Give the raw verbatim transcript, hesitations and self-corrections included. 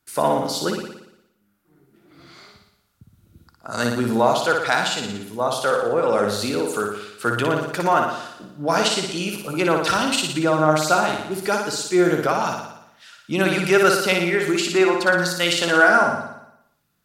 fallen asleep. I think we've lost our passion. We've lost our oil, our zeal for, for doing. Come on. Why should evil, you know, time should be on our side. We've got the Spirit of God. You know, you give us ten years, we should be able to turn this nation around.